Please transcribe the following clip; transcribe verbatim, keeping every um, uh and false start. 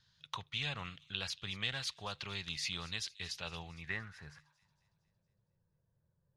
Copiaron las primeras cuatro ediciones estadounidenses.